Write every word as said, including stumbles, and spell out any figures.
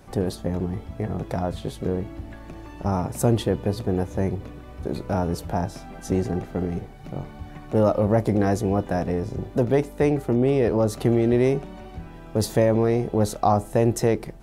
to his family. You know, God's just really, uh, sonship has been a thing this, uh, this past season for me. So really recognizing what that is. And the big thing for me, it was community, was family, was authentic